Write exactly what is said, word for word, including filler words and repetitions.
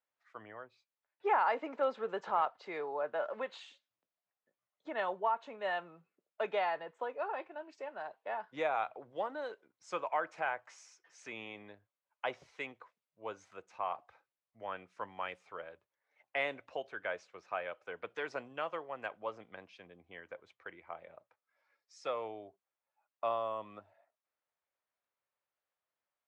from yours? Yeah, I think those were the top two. The which, you know, watching them again, it's like, oh, I can understand that. Yeah. Yeah. One of so the Artax scene, I think, was the top one from my thread, and Poltergeist was high up there. But there's another one that wasn't mentioned in here that was pretty high up. So, um,